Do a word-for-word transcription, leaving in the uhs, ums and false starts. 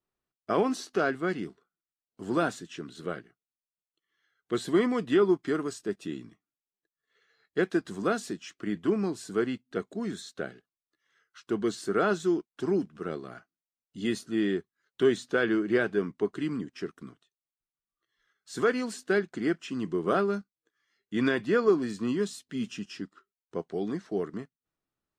А он сталь варил, Власычем звали. По своему делу первостатейный. Этот Власыч придумал сварить такую сталь, чтобы сразу труд брала, если той сталью рядом по кремню черкнуть. Сварил сталь крепче не бывало и наделал из нее спичечек по полной форме.